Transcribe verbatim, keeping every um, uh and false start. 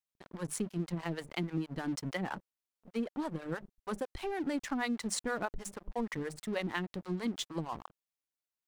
was seeking to have his enemy done to death. The other was apparently trying to stir up his supporters to enact the lynch law.